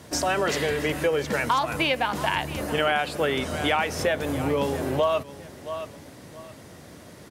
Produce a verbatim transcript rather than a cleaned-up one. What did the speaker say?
Slammer is going to be Philly's Grand Slam. I'll see about that. You know, Ashley, the I seven you will love.